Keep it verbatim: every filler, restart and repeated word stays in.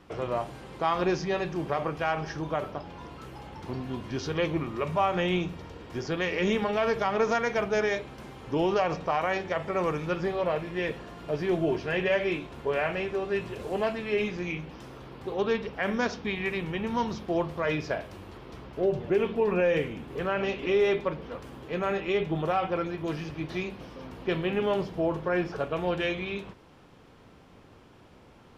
कांग्रेसियों ने झूठा प्रचार शुरू करता, जिसले लब्भा नहीं, जिसले यही मंगा तो कांग्रेस वाले करते रहे। दो हज़ार सतारह कैप्टन अमरिंदर सिंह और आदि जे असी वो घोषणा ही रह गई, होया नहीं तो उन्होंने भी यही सी। तो वो M S P G minimum support price है वो बिल्कुल रहेगी। इन्होंने ये इन्होंने ये गुमराह करने की कोशिश की थी कि मिनिमम सपोर्ट प्राइस खत्म हो जाएगी।